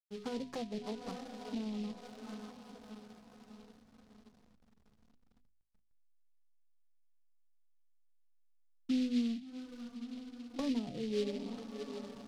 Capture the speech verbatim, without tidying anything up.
Fábrica de ropa, no, no. Mm, bueno, eh,